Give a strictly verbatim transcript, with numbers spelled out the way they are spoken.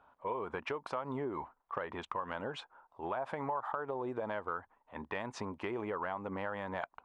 "Oh, the joke's on you," cried his tormentors, laughing more heartily than ever and dancing gaily around the marionette.